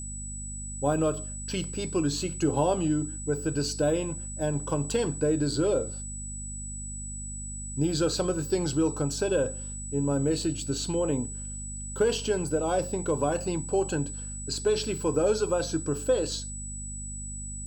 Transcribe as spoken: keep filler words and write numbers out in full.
Why not treat people who seek to harm you with the disdain and contempt they deserve? These are some of the things we'll consider in my message this morning. Questions that I think are vitally important, especially for those of us who profess